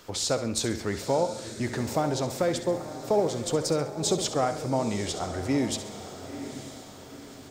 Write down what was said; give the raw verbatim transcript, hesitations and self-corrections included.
or seven two three four. You can find us on Facebook, follow us on Twitter and subscribe for more news and reviews.